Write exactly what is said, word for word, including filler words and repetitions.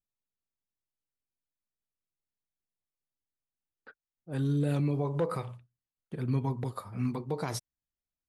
المبكبكة المبكبكة المبكبكة.